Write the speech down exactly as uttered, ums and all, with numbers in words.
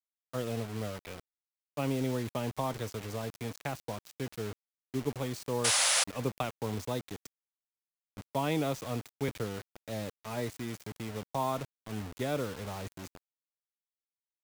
heartland of America. Find me anywhere you find podcasts such as iTunes, Castbox, Stitcher, Google Play Store, and other platforms like it. Find us on Twitter at I C Sativa Pod, on Getter at I C Sativa.